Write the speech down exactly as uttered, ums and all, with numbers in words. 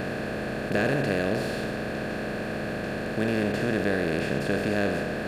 that entails winning an intuitive variation. So if you have